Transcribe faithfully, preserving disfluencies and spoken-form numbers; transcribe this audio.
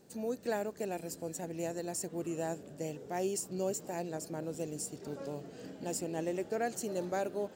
Es muy claro que la responsabilidad de la seguridad del país no está en las manos del Instituto Nacional Electoral. Sin embargo,